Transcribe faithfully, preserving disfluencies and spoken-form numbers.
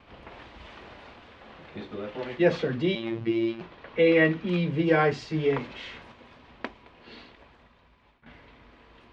Can you spell that for me? Yes, sir. D U B A N E V I C H.